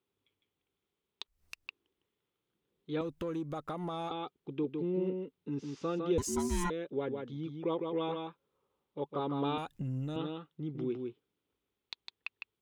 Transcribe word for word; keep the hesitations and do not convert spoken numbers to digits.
Yau toli bakama kutuku nsandi wadi kura kura okama na nibue.